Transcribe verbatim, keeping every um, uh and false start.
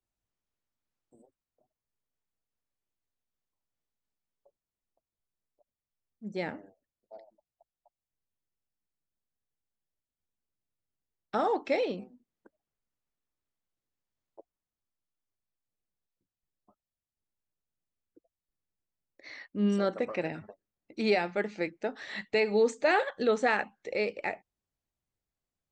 Ya. Ah, ok. No te creo. Ya, perfecto. ¿Te gusta? O sea, eh,